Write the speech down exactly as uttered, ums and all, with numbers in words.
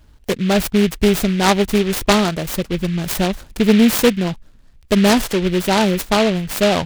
It must needs be some novelty respond, I said within myself, to the new signal. The master with his eye is following so.